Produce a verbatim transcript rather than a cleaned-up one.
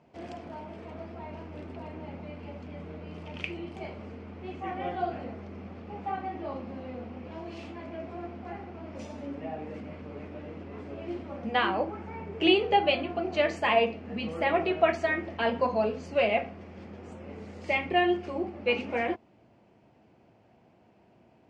Now, clean the venipuncture site with seventy percent alcohol swab central to peripheral.